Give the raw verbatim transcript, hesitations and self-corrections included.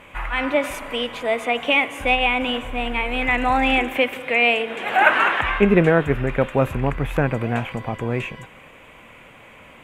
I'm just speechless. I can't say anything. I mean, I'm only in fifth grade. Indian Americans make up less than one percent of the national population.